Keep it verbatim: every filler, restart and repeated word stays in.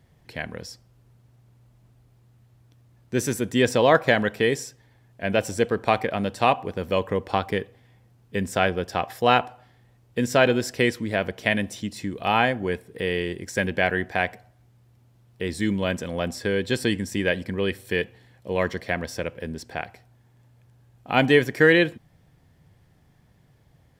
cameras. This is a D S L R camera case, and that's a zippered pocket on the top with a Velcro pocket inside of the top flap. Inside of this case, we have a Canon T two i with a extended battery pack, a zoom lens, and a lens hood, just so you can see that you can really fit a larger camera setup in this pack. I'm Dave with The Curated.